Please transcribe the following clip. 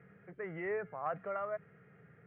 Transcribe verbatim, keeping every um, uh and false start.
ये फहद खड़ा हुआ है।